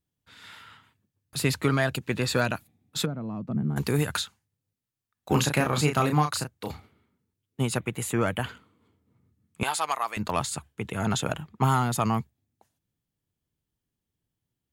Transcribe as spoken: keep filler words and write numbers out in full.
Siis kyllä meilläkin piti syödä, syödä lautanen näin tyhjäksi. Kun se kerran siitä oli maksettu, niin se piti syödä. Ihan sama ravintolassa piti aina syödä. Mähän sanoin